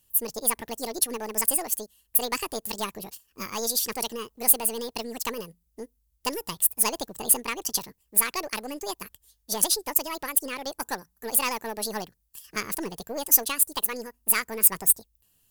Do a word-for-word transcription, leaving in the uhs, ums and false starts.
smrti i za prokletí rodičů nebo, nebo za cizoložství, který bacha ty tvrďáku, že? A, a Ježíš na to řekne, kdo si bez viny první hoď kamenem. Hm? Tenhle text z Levitiku, který jsem právě přečetl, v základu argumentuje tak, že řeší to, co dělají pohanský národy okolo, okolo Izraele, okolo božího lidu. A v tom Levitiku je to součástí takzvaného zákona svatosti.